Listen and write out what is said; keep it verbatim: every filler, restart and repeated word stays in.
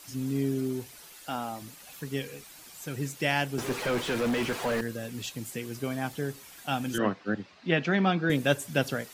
new, um, I forget. So his dad was the coach of a major player that Michigan State was going after. Um, and Draymond like, Green. Yeah, Draymond Green. That's that's right.